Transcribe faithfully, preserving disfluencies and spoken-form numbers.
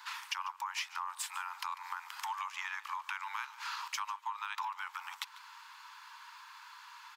ճանապարհի շինարարություններ ընթանում են բոլոր երեք լոտերում էլ, ճանապարհները տարբեր բնույթ